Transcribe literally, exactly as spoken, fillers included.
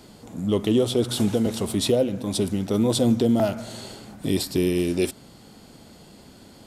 Lo que yo sé es que es un tema extraoficial, entonces mientras no sea un tema este, de